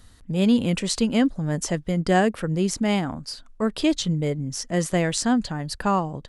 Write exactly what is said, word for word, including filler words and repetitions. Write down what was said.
Many interesting implements have been dug from these mounds, or kitchen middens as they are sometimes called.